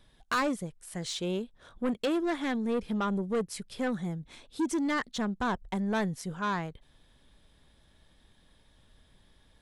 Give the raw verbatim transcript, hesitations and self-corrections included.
Isaac, says she, when Abraham laid him on the wood to kill him, he did not jump up and run to hide.